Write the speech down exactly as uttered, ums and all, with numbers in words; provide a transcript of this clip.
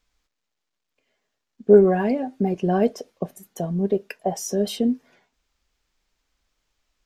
Bruria made light of the Talmudic assertion